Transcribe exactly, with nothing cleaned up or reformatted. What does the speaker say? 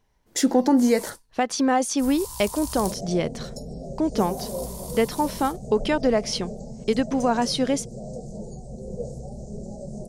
Je suis contente d'y être. Fatima Assioui est contente d'y être. Contente d'être enfin au cœur de l'action et de pouvoir assurer